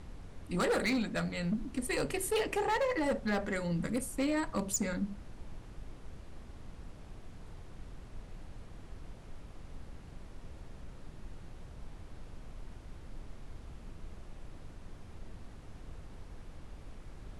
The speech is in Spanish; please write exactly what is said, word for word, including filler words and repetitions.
Igual horrible también. Qué feo, qué fea, qué rara la, la pregunta, qué fea opción.